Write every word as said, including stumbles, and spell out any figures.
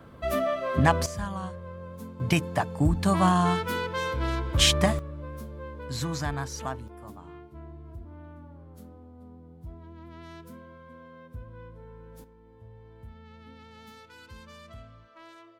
Napsala Dita Kůtová, čte Zuzana Slavíková.